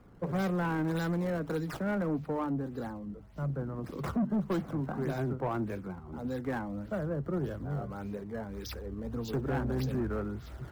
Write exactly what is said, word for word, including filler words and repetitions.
O farla nella maniera tradizionale o un po' underground? Vabbè, non lo so, come vuoi tu ah, questo? Un po' underground. Underground? Eh, beh, proviamo. No, ma underground è metropolitano. Si prende in giro adesso.